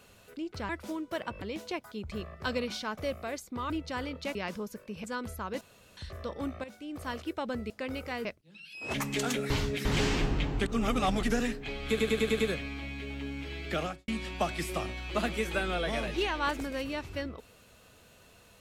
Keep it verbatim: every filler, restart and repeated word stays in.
अपनी स्मार्टफोन पर अपने चेक की थी। अगर इस शातिर पर स्मार्ट चालें चेक याद हो सकती है इल्जाम साबित तो उन पर तीन साल की पाबंदी करने का है। कराची पाकिस्तान पाकिस्तान वाला कराची। ये आवाज मज़ाहिया फिल्म